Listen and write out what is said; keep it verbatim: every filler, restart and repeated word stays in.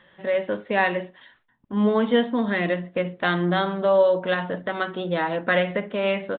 redes sociales muchas mujeres que están dando clases de maquillaje. Parece que eso